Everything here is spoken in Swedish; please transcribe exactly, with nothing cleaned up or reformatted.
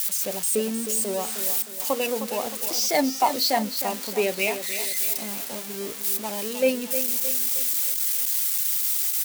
spelas in så håller hon på att kämpa och kämpa på B B. Och vi bara längtar